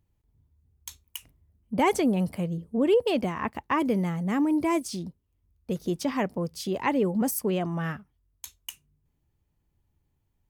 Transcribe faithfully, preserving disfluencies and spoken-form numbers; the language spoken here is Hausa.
Dajin Yankari wuri ne da aka adana namun daji da ke jihar Bauchi, arewa maso yamma.